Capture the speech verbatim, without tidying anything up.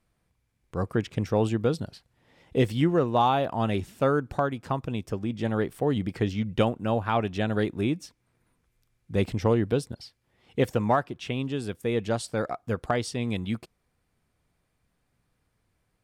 Brokerage controls your business. If you rely on a third-party company to lead generate for you because you don't know how to generate leads, they control your business. If the market changes, if they adjust their their pricing and you